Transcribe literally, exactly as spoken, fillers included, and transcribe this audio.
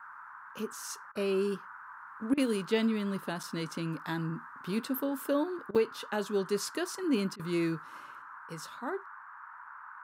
it's a really genuinely fascinating and beautiful film, which, as we'll discuss in the interview, is hard